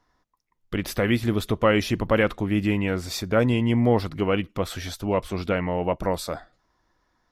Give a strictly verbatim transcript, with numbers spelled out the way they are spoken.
Представитель, выступающий по порядку ведения заседания, не может говорить по существу обсуждаемого вопроса.